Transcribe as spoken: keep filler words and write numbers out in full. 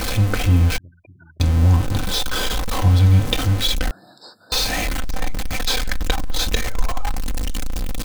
T P fifty-nine once, causing it to experience the same thing its victims do.